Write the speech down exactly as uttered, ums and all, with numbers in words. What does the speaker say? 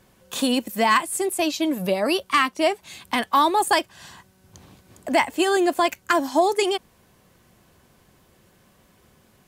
Keep that sensation very active and almost like that feeling of like I'm holding it.